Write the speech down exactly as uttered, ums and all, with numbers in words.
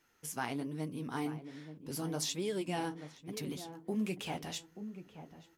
Bisweilen, wenn ihm ein besonders schwieriger, natürlich umgekehrter